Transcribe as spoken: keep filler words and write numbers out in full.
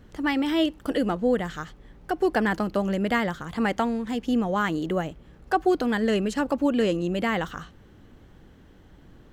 ทำไมไม่ให้คนอื่นมาพูดอะคะก็พูดกับนาตรงๆเลยไม่ได้หรอคะทำไมต้องให้พี่มาว่าอย่างนี้ด้วยก็พูดตรงนั้นเลยไม่ชอบก็พูดเลยอย่างนี้ไม่ได้หรอคะ